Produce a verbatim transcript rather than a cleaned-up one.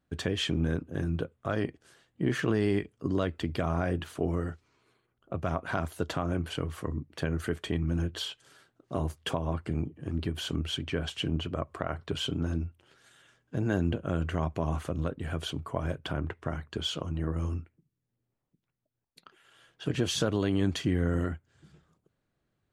meditation, and, and I usually like to guide for about half the time. So for ten or fifteen minutes, I'll talk and, and give some suggestions about practice, and then and then uh, drop off and let you have some quiet time to practice on your own. So just settling into your